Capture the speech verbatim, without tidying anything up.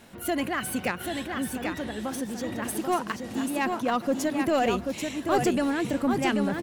Azione classica, azione classica. Un saluto dal vostro D J classico Attilia Chioco Cernitori. Oggi abbiamo un altro compleanno.